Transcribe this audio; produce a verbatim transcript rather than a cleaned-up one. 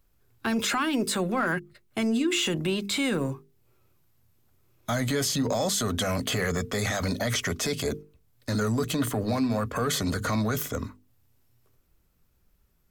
I'm trying to work, and you should be too. I guess you also don't care that they have an extra ticket, and they're looking for one more person to come with them.